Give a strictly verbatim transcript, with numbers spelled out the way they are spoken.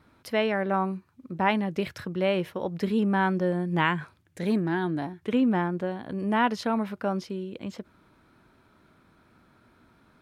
twee jaar lang bijna dicht gebleven op drie maanden na. Drie maanden? Drie maanden na de zomervakantie in september.